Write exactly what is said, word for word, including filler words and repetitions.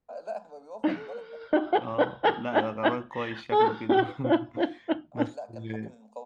لا ما بيوفر البلد بقى. اه لا ده قرار كويس شكله كده. بس لا كان حاكم